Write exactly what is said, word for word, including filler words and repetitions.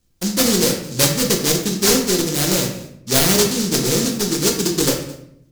கம்பெனியில பட்ஜெட்டை குறைச்சிக்கிட்டே போறதுனால யாருக்கும் இந்த கவர்மெண்ட் ப்ராஜெக்டே பிடிக்கல.